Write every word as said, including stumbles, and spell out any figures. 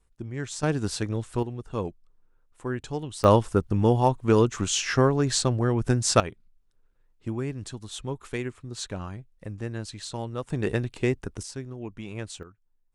The mere sight of the signal filled him with hope, for he told himself that the Mohawk village was surely somewhere within sight. He waited until the smoke faded from the sky, and then, as he saw nothing to indicate that the signal would be answered,